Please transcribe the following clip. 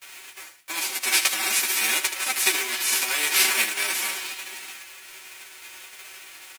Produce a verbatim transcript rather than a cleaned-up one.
auf der Straße fährt, hat sie nur zwei Scheinwerfer.